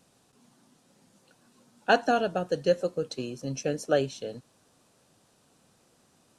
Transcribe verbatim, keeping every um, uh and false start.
I thought about the difficulties in translation.